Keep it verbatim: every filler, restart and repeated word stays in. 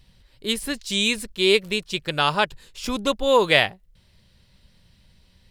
इस चीज़केकै दी चिकनाह्ट शुद्ध भोग ऐ।